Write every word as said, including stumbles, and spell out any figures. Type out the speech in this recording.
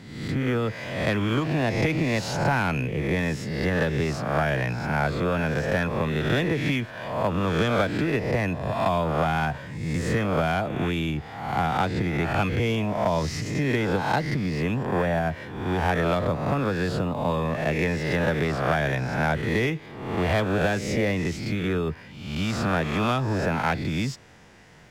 and we're looking at taking a stand against gender-based violence. As you all understand, from the twenty-fifth of November to the tenth of uh, December, we uh, actually the campaign of sixteen days of activism, where we had a lot of conversation on, against gender-based violence. Now today, we have with us here in the studio Yisma Juma, who's an activist.